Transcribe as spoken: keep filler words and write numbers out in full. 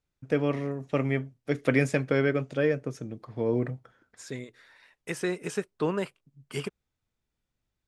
por, por mi experiencia en PvP contra ella, entonces nunca juego duro. Sí. Ese, ese stun es, es